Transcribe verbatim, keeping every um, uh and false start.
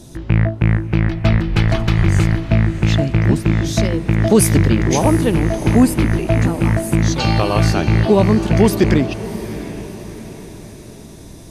Pusti priču. U ovom trenutku. Pusti priču. Talasaj. U ovom trenutku. Pusti priču.